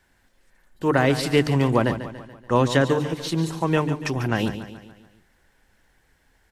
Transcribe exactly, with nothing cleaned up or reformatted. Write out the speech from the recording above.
또 라이시 대통령과는 러시아도 핵심 서명국 중 하나인